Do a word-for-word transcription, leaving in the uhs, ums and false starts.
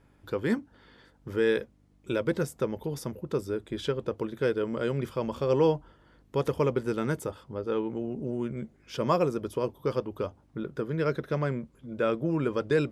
מורכבים, ולאבד את המקור הסמכות הזה, כי שרת הפוליטיקאית, היום, היום נבחר, מחר לא, פה אתה יכול לאבד את זה לנצח, והוא הוא, הוא שמר על זה בצורה כל כך אדוקה. תבין לי רק עד כמה הם דאגו לבדל